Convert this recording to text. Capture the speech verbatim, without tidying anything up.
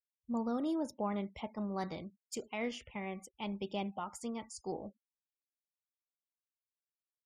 Maloney was born in Peckham, London, to Irish parents and began boxing at school.